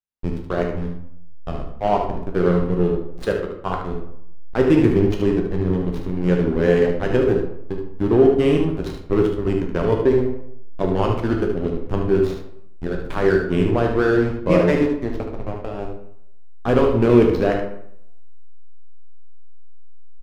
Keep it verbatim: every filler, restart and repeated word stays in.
and fragment uh, off into their own little separate pocket. I think eventually the pendulum will swing the other way. I know that the Doodle game is supposedly developing a launcher that will encompass an entire game library. But yeah, maybe hear something about that. I don't know exactly.